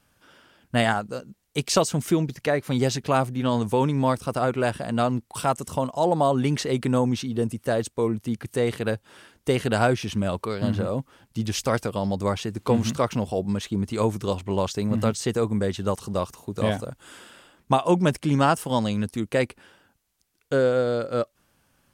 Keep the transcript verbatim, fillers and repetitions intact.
Nou ja, d- ik zat zo'n filmpje te kijken van Jesse Klaver die dan de woningmarkt gaat uitleggen. En dan gaat het gewoon allemaal links-economische identiteitspolitiek tegen de, tegen de huisjesmelker en mm-hmm. zo. Die de starter allemaal dwars zitten. Komen mm-hmm. we straks nog op misschien met die overdrachtsbelasting. Want mm-hmm. daar zit ook een beetje dat gedachtegoed ja. achter. Maar ook met klimaatverandering natuurlijk. Kijk, uh, uh,